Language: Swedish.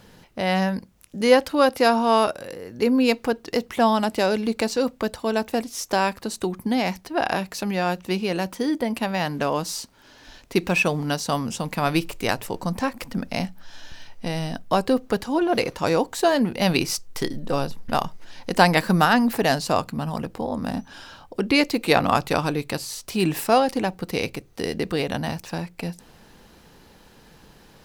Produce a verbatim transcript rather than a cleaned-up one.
Eh, det jag tror att jag har, det är mer på ett, ett plan att jag lyckas upprätthålla ett väldigt starkt och stort nätverk som gör att vi hela tiden kan vända oss till personer som, som kan vara viktiga att få kontakt med. Eh, och att upprätthålla det tar ju också en, en viss tid och ja, ett engagemang för den saken man håller på med. Och det tycker jag nog att jag har lyckats tillföra till apoteket, det, det breda nätverket.